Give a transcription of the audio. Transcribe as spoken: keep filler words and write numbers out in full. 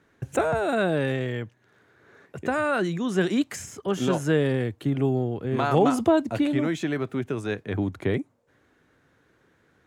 אתה... אתה יוזר איקס, או שזה כאילו רוזבד? הכינוי שלי בטוויטר זה אהוד קיי.